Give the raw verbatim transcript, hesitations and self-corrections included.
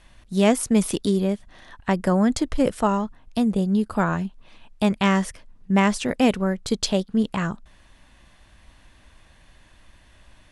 Yes, Missy Edith, I go into pitfall, and then you cry, and ask Master Edward to take me out.